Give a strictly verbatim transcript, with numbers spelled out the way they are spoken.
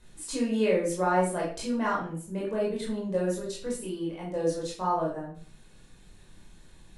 Two years rise like two mountains midway between those which precede and those which follow them.